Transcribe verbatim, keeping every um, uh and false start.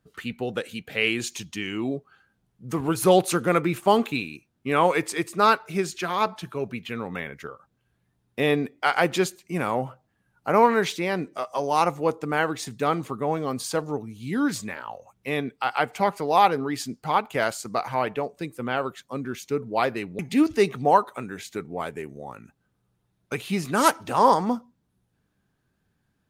people that he pays to do, the results are going to be funky. You know, it's it's not his job to go be general manager. And I, I just, you know, I don't understand a, a lot of what the Mavericks have done for going on several years now. And I, I've talked a lot in recent podcasts about how I don't think the Mavericks understood why they won. I do think Mark understood why they won. Like, he's not dumb.